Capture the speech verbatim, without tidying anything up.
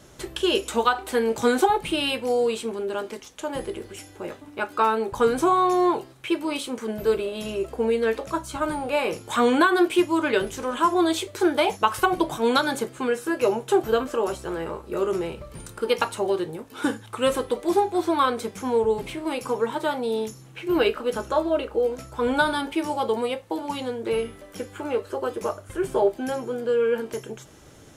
특히 저 같은 건성 피부이신 분들한테 추천해드리고 싶어요. 약간 건성 피부이신 분들이 고민을 똑같이 하는 게 광나는 피부를 연출을 하고는 싶은데 막상 또 광나는 제품을 쓰기 엄청 부담스러워 하시잖아요, 여름에. 그게 딱 저거든요. 그래서 또 뽀송뽀송한 제품으로 피부 메이크업을 하자니 피부 메이크업이 다 떠버리고 광나는 피부가 너무 예뻐 보이는데 제품이 없어가지고 쓸 수 없는 분들한테 좀 추...